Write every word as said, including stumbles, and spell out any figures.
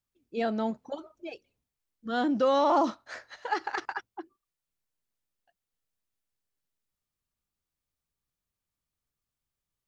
Eu não contei. Mandou!